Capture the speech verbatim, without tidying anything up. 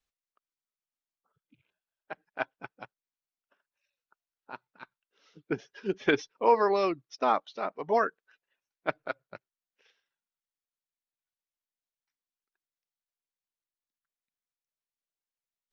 This, this overload. Stop, stop, abort.